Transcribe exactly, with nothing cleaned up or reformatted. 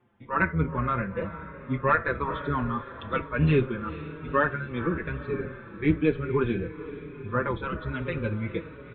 ఈ ప్రోడక్ట్ మీరు కొన్నారంటే ఈ ప్రోడక్ట్ ఎంత వస్తుగా ఉన్నా ఒకవేళ పని చేయకపోయినా ఈ ప్రోడక్ట్ అనేది మీరు రిటర్న్ చేయలేరు, రీప్లేస్మెంట్ కూడా చేయలేరు. ఈ ప్రోడక్ట్ ఒకసారి వచ్చిందంటే ఇంకా అది మీకే.